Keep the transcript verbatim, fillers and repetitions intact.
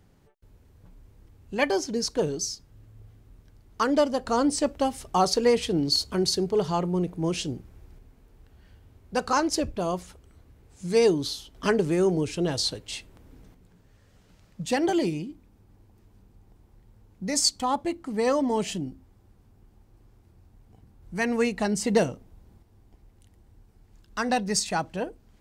Let us discuss under the concept of oscillations and simple harmonic motion, the concept of waves and wave motion as such. Generally, this topic wave motion, when we consider under this chapter,